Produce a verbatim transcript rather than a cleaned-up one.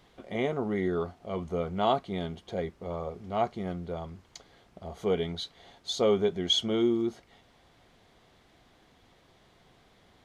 and rear of the knock-end tape, uh, knock-end um, uh, footings, so that they're smooth